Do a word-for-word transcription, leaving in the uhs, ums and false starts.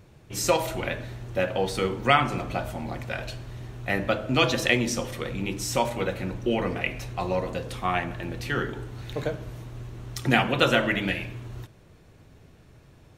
Software that also runs on a platform like that. And, but not just any software, you need software that can automate a lot of the time and material. Okay. Now, what does that really mean?